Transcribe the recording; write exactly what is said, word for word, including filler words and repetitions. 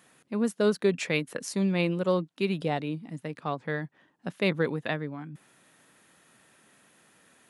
It was those good traits that soon made little Giddy Gaddy, as they called her, a favorite with everyone.